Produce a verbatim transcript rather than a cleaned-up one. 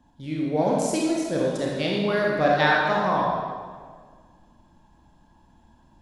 You won't see Miss Middleton anywhere but at the hall.